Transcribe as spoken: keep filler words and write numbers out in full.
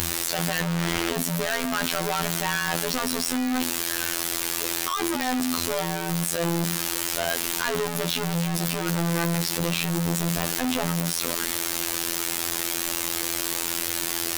stuff in. It's very much a lot of that. There's also some, like, odds and ends clothes and uh, items that you would use if you were going on an expedition, things like that. A general store.